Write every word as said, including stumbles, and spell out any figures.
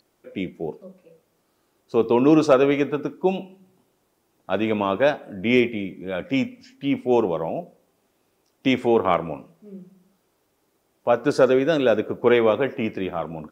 D four. So தொண்ணூறு சதவிகிதத்துக்கும் அதிகமாக DID D D four வரும், டி ஃபோர் ஹார்மோன். பத்து சதவீதம் இல்லை அதுக்கு குறைவாக டி த்ரீ ஹார்மோன்.